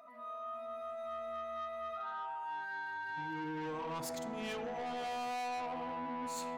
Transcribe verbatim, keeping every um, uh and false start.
You asked me once